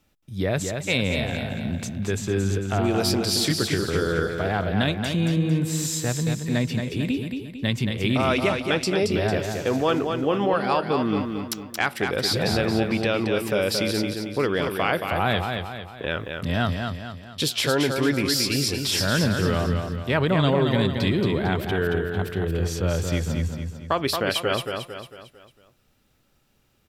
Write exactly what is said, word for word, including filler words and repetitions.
Yes, yes and, and this is... Uh, we listened to Super Trooper by ABBA. nineteen seventy? nineteen eighty? nineteen eighty. Uh, yeah, nineteen eighty. Yeah. Yeah. And one one more album after this, and then we'll be done with uh, season... What are we on, five? Five. Yeah. Yeah. yeah. Just churning through these seasons. Churning through them. Yeah, we don't know what we're going to do after after this uh, season. Probably Smash Mouth.